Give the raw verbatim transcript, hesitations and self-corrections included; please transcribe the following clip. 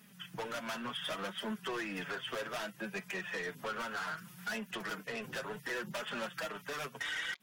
ponga manos al asunto y resuelva antes de que se vuelvan a, a interrumpir el paso en las carreteras.